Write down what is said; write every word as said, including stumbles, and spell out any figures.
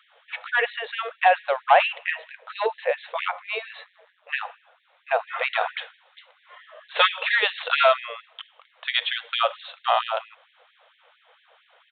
And criticism as the right, as the Koch, as Fox News? No. No, they don't. So I'm curious um, to get your thoughts on